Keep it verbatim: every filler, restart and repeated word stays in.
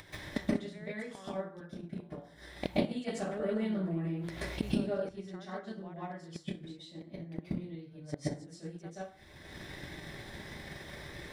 They're just very hardworking people. And he gets up early in the morning. He goes. He's in charge of the water distribution in the community he lives in. So he gets up